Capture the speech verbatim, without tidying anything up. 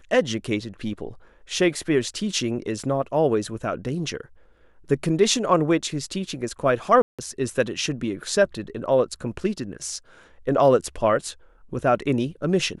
educated people, Shakespeare's teaching is not always without danger. The condition on which his teaching is quite harmless is that it should be accepted in all its completeness, in all its parts, without any omission.